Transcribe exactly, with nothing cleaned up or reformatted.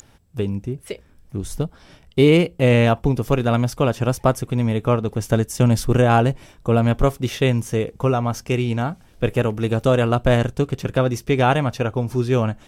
venti? Sì. Giusto? E eh, appunto fuori dalla mia scuola c'era spazio, quindi mi ricordo questa lezione surreale con la mia prof di scienze con la mascherina, perché era obbligatoria all'aperto, che cercava di spiegare ma c'era confusione,